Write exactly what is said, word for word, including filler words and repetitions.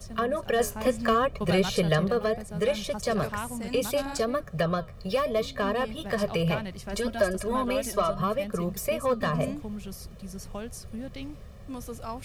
अनुप्रस्थ काट दृश्य लंबवत दृश्य चमक, इसे चमक दमक या लश्कारा भी कहते हैं, जो तंतुओं में स्वाभाविक रूप से होता है।